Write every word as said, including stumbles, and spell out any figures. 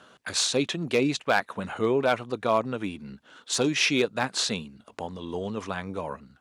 As Satan gazed back when hurled out of the Garden of Eden, so she at that scene upon the lawn of Llangorren.